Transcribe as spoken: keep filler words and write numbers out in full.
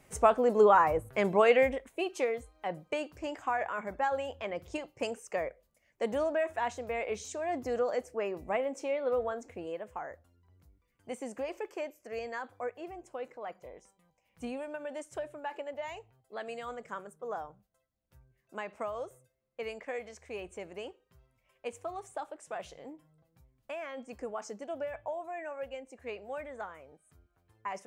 sparkly blue eyes. Embroidered features a big pink heart on her belly and a cute pink skirt. The Doodle Bear Fashion Bear is sure to doodle its way right into your little one's creative heart. This is great for kids three and up or even toy collectors. Do you remember this toy from back in the day? Let me know in the comments below. My pros: it encourages creativity, it's full of self-expression, and you can watch the Doodle Bear over and over again to create more designs. As